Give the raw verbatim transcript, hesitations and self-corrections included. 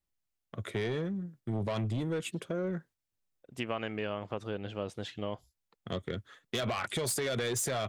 Okay. Wo waren die, in welchem Teil? Die waren in mehreren vertreten, ich weiß nicht genau. Okay. Ja, aber Arceus, Digga, der ist ja,